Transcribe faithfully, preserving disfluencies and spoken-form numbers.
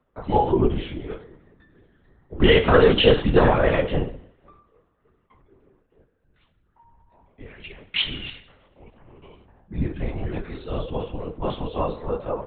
Okulu düşünüyor. Bir kadar içeceğiz, bir daha vereceğiz. Vereceğim pis. Bir peynirle pizza sos unutma, sosu asla tamam.